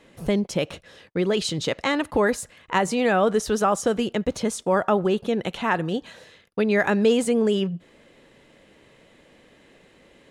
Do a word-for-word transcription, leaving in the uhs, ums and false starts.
authentic relationship. And of course, as you know, this was also the impetus for Awaken Academy. When you're amazingly